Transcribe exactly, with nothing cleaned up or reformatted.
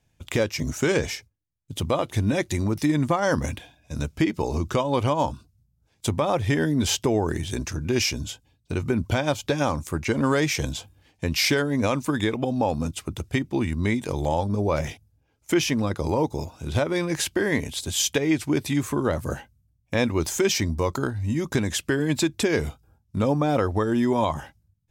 But catching fish, it's about connecting with the environment and the people who call it home. It's about hearing the stories and traditions that have been passed down for generations and sharing unforgettable moments with the people you meet along the way. Fishing like a local is having an experience that stays with you forever. And with Fishing Booker, you can experience it too, no matter where you are.